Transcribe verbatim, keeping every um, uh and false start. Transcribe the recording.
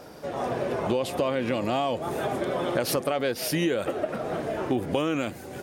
do Hospital Regional, essa travessia urbana